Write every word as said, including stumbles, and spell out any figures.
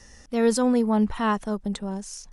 There is only one path open to us.